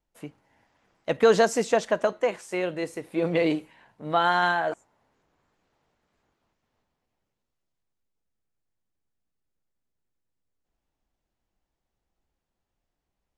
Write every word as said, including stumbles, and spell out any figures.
É porque eu já assisti, acho que até o terceiro desse filme aí. Mas.